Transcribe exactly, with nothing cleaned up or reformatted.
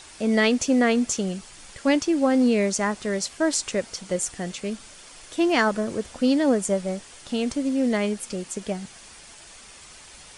In nineteen nineteen, twenty-one years after his first trip to this country, King Albert with Queen Elizabeth came to the United States again.